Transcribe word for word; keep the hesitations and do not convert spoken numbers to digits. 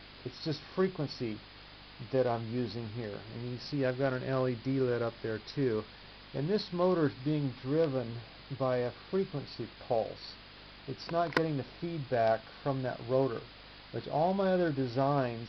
It's just frequency that I'm using here. And you see I've got an L E D lit up there too. And this motor is being driven by a frequency pulse. It's not getting the feedback from that rotor, which all my other designs